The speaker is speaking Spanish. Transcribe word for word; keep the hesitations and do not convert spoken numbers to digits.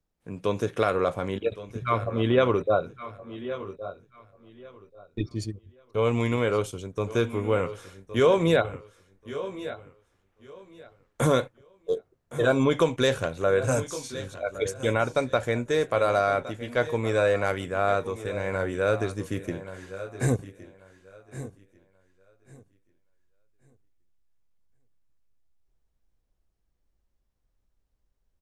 Entonces, claro, la familia es una familia brutal. Sí, sí, sí. Somos muy numerosos. Entonces, pues bueno, yo, mira, eran muy complejas, la verdad. O sea, gestionar tanta gente para la típica comida de Navidad o cena de Navidad es difícil.